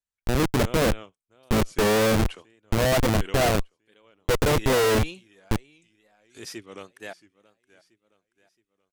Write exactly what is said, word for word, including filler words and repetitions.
No, no, no sé mucho. Sí, no, no, no, pero, pero, pero bueno. Yo creo que... Y de ahí, y de ahí, sí, perdón. De ahí, sí, perdón. De ahí, sí, perdón.